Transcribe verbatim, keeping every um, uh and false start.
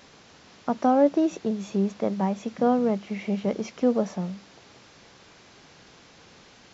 Authorities insist that bicycle registration is cumbersome.